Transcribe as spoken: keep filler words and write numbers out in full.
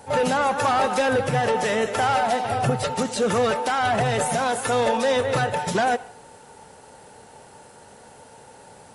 इतना पागल कर देता है, कुछ कुछ होता है सांसों में पर ना